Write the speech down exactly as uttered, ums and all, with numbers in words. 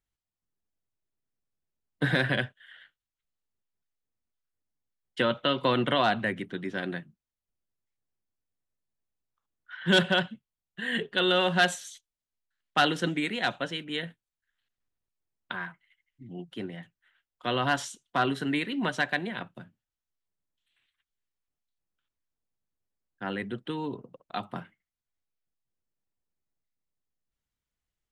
Coto konro ada gitu di sana. Kalau khas Palu sendiri apa sih dia? Ah, mungkin ya. Kalau khas Palu sendiri masakannya apa? Kaledo tuh apa?